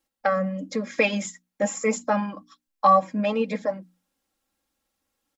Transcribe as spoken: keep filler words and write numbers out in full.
um, to face the system of many different